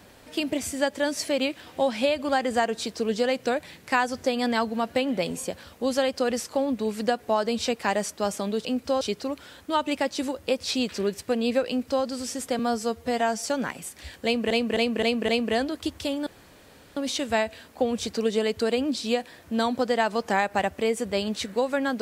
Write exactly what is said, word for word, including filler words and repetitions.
quem precisa transferir ou regularizar o título de eleitor, caso tenha, né, alguma pendência. Os eleitores com dúvida podem checar a situação do em todo título no aplicativo e-Título, disponível em todos os sistemas operacionais. Lembra, lembra, lembra, lembra, lembrando que quem não estiver com o título de eleitor em dia não poderá votar para presidente, governador